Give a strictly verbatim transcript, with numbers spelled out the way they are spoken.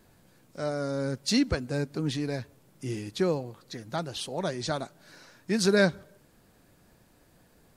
呃，基本的东西呢，也就简单的说了一下了。因此呢，